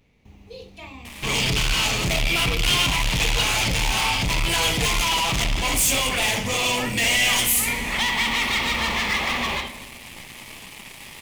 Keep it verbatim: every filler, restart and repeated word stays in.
นี่แก